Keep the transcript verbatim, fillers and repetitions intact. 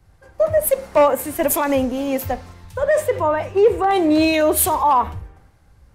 Todo esse povo, Cícero flamenguista, todo esse povo é Ivanilson, ó.